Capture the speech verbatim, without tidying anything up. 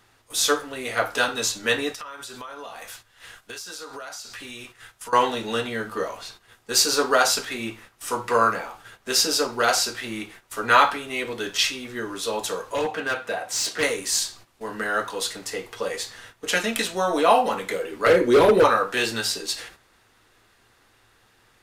certainly have done this many a times in my life. This is a recipe for only linear growth. This is a recipe for burnout. This is a recipe for not being able to achieve your results or open up that space where miracles can take place, which I think is where we all want to go to, right? We all want our businesses